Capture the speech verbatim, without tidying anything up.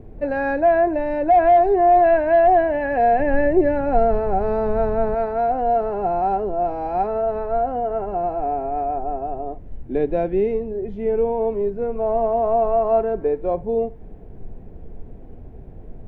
لا لا لا لا يا لدبين شيرو مزمار بتفو